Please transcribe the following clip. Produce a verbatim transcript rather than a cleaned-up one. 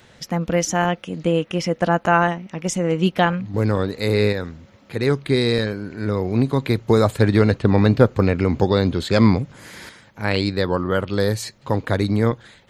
esta empresa, de qué se trata, a qué se dedican. Bueno, eh, creo que lo único que puedo hacer yo en este momento es ponerle un poco de entusiasmo y devolverles con cariño